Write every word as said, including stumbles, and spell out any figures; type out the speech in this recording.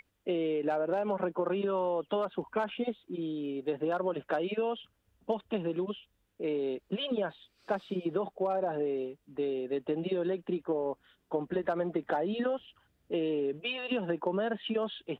Eh, la verdad hemos recorrido todas sus calles y desde árboles caídos, postes de luz, eh, líneas, casi dos cuadras de, de, de tendido eléctrico completamente caídos, eh, vidrios de comercios